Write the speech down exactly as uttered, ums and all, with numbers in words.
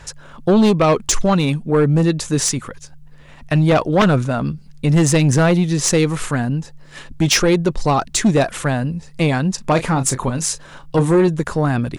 only about twenty were admitted to the secret, and yet one of them, in his anxiety to save a friend, betrayed the plot to that friend and, by consequence, averted the calamity.